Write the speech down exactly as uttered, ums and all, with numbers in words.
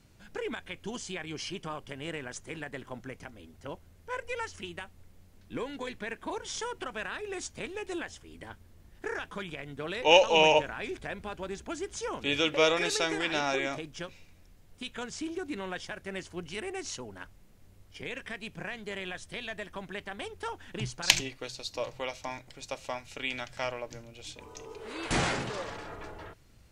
Prima che tu sia riuscito a ottenere la stella del completamento, perdi la sfida. Lungo il percorso troverai le stelle della sfida. Raccogliendole, oh oh. aumenterai il tempo a tua disposizione. Vedo il barone sanguinario. Ti consiglio di non lasciartene sfuggire nessuna. Cerca di prendere la stella del completamento, risparmi... Sì, questa, sto... Quella fan... questa fanfrina, caro, l'abbiamo già sentita.